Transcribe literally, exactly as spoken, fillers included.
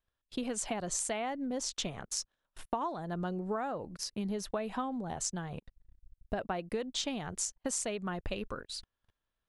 He has had a sad mischance, fallen among rogues in his way home last night, but by good chance has saved my papers.